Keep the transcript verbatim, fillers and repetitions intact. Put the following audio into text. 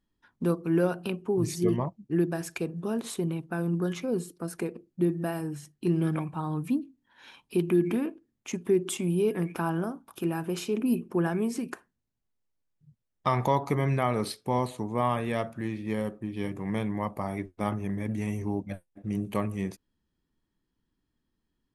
Donc, leur imposer Justement, le basketball, ce n'est pas une bonne chose parce que de base, ils n'en ont pas envie. Et de deux, tu peux tuer un talent qu'il avait chez lui pour la musique. encore que même dans le sport, souvent, il y a plusieurs, plusieurs domaines. Moi, par exemple, j'aimais bien jouer au badminton.